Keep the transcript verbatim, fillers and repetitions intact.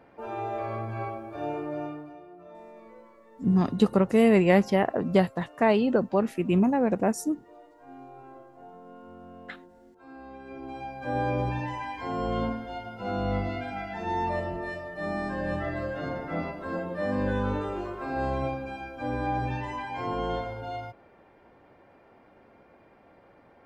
No, yo creo que deberías ya, ya estás caído, porfi, dime la verdad, sí.